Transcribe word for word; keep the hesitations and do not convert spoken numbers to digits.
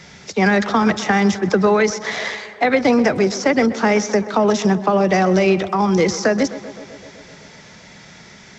You know, climate change with the voice, everything that we've set in place, the coalition have followed our lead on this. So this